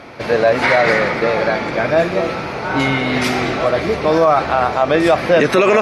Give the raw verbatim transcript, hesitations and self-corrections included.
De la isla de, de Gran Canaria y por aquí todo a, a, a medio hacer. ¿Y esto lo